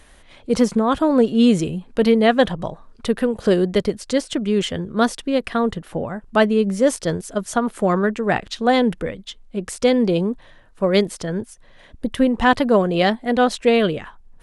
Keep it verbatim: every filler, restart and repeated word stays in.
It is not only easy, but inevitable, to conclude that its distribution must be accounted for by the existence of some former direct land bridge, extending, for instance, between Patagonia and Australia,